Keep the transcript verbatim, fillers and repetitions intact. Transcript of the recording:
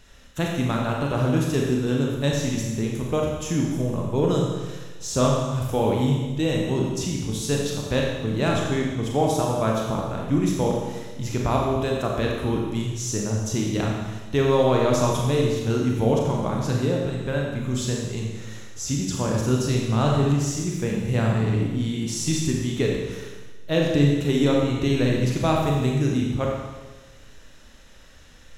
rigtig mange andre, der har lyst til at blive medlem af Citizen for blot tyve kroner om måneden, så får I derimod ti procent rabat på jeres køb hos vores samarbejdspartner Unisport. I skal bare bruge den rabatkode, vi sender til jer. Derudover er I også automatisk med i vores konkurrencer her. Blandt andet vi kunne sende en City-trøje afsted til en meget heldig City-fan her øh, i sidste weekend. Alt det kan I også blive en del af. I skal bare finde linket i pod